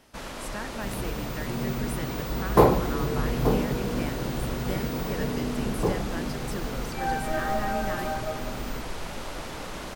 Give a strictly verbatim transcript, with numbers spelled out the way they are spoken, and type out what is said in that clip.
Start by saving thirty-three percent with Prime on all body care and candles. Then get a fifteen step bunch of tools for just nine ninety-nine.